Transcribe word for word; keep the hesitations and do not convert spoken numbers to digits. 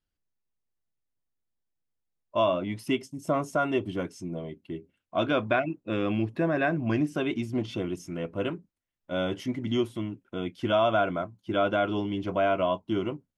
Aa, yüksek lisans sen de yapacaksın demek ki. Aga ben e, muhtemelen Manisa ve İzmir çevresinde yaparım. E, çünkü biliyorsun e, kira vermem. Kira derdi olmayınca bayağı rahatlıyorum.